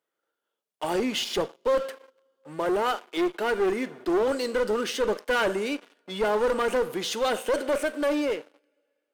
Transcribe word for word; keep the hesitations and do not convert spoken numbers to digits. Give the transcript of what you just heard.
आई शपथ, मला एका वेळी दोन इंद्रधनुष्य बघता आली यावर माझा विश्वासच बसत नाहीये.